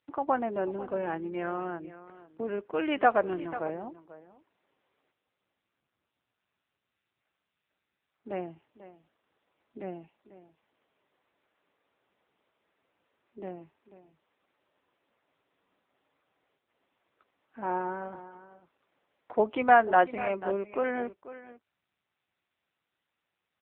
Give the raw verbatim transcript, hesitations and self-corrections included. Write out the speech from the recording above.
한꺼번에 넣는 거예요? 아니면 물을 끓이다가 넣는 거예요? 네. 네. 네. 네. 아, 고기만 나중에 물 끓,